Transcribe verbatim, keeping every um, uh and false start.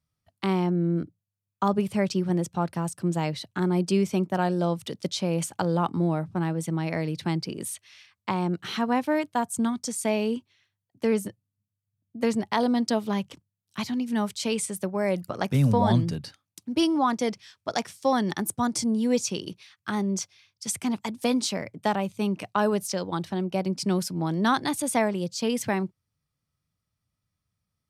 um, I'll be thirty when this podcast comes out. And I do think that I loved the chase a lot more when I was in my early twenties. Um, however, that's not to say there's there's an element of like, I don't even know if chase is the word, but like being fun. wanted. Being wanted, but like fun and spontaneity and just kind of adventure that I think I would still want when I'm getting to know someone. Not necessarily a chase where I'm